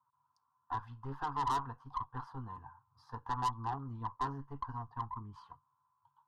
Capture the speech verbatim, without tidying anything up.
Avis défavorable à titre personnel, cet amendement n'ayant pas été présenté en commission.